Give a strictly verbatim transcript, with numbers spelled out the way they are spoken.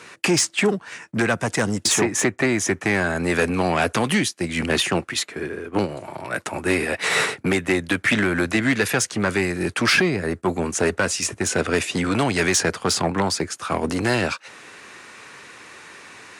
question de la paternité. C'était, c'était un événement attendu, cette exhumation, puisque, bon, on attendait, mais des, depuis le, le début de l'affaire, ce qui m'avait touché à l'époque, on ne savait pas si c'était sa vraie fille ou non, il y avait cette ressemblance extraordinaire.